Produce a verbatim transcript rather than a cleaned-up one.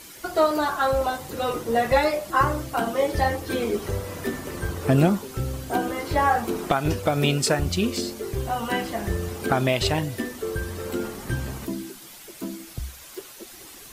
Ito na ang mushroom. Ilagay ang parmesan cheese. Ano? Parmesan. Pam paminsan cheese? Parmesan. Parmesan.